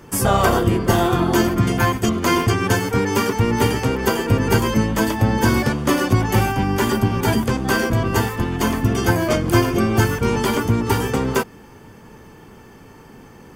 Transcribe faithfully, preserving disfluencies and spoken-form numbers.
Solidão.